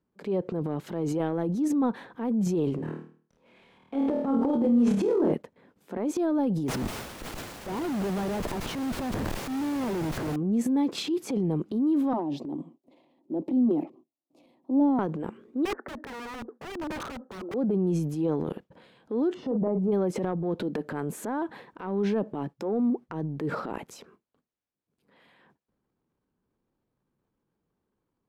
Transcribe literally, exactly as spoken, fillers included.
конкретного фразеологизма отдельно. Эта погода не сделает фразеологизм. Так говорят о чем-то маленьком, незначительном и неважном. Например, ладно, несколько минут отдыха погоды не сделают. Лучше доделать работу до конца, а уже потом отдыхать.